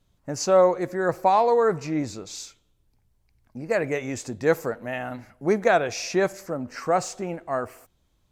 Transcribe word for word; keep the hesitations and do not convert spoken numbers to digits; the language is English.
And so if you're a follower of Jesus, you got to get used to different, man. We've got to shift from trusting our